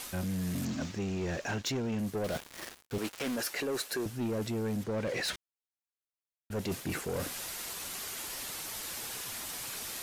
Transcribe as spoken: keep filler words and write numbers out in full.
um, the uh, Algerian border. So we came as close to the Algerian border as we ever did before.